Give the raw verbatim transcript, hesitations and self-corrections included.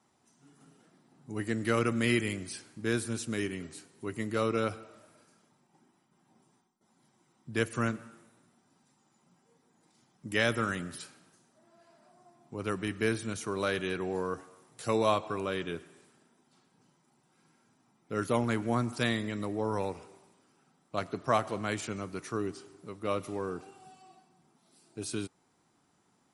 We can go to meetings, business meetings. We can go to different gatherings, whether it be business related or co-op related. There's only one thing in the world like the proclamation of the truth of God's Word. This is